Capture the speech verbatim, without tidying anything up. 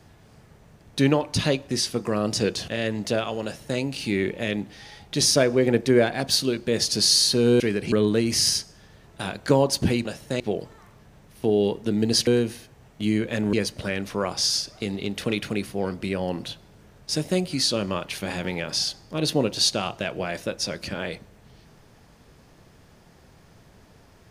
Do not take this for granted. And uh, I want to thank you and just say we're going to do our absolute best to serve that He release uh, God's people. Thankful for the ministry of you and what He has planned for us in, in twenty twenty-four and beyond. So thank you so much for having us. I just wanted to start that way, if that's okay.